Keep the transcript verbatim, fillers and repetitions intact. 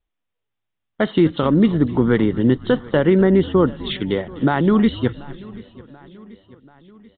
As yettɣemmiz deg ubrid, nettat terra iman-is ur d-tecliɛ, meɛna ul-is yeffeɣ.